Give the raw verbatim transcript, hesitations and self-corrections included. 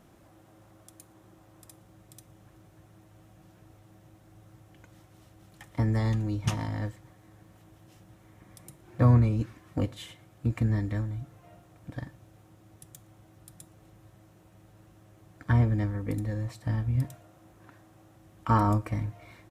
And then we have donate, which you can then donate that. I haven't ever been to this tab yet. Ah, okay.